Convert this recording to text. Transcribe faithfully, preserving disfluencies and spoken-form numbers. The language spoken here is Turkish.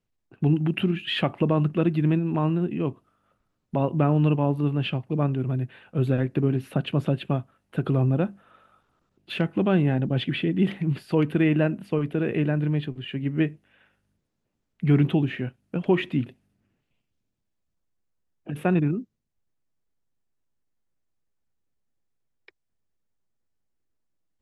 Bu, bu tür şaklabanlıklara girmenin mantığı yok. Ba- Ben onları bazılarına şaklaban diyorum. Hani özellikle böyle saçma saçma takılanlara. Şaklaban yani başka bir şey değil. Soytarı eğlen, soytarı eğlendirmeye çalışıyor gibi bir görüntü oluşuyor. Ve hoş değil. E sen ne dedin?